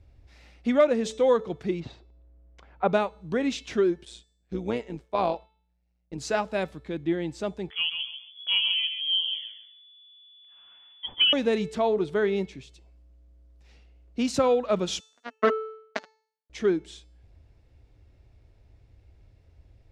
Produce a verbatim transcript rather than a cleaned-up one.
He wrote a historical piece about British troops who went and fought in South Africa during something. The story that he told was very interesting. He told of a troops